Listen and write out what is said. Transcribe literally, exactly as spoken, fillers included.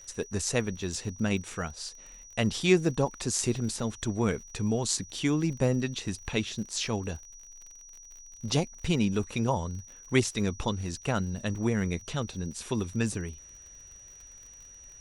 that the savages had made for us, and here the doctor set himself to work to more securely bandage his patient's shoulder. Jack Penny looking on, resting upon his gun and wearing a countenance full of misery.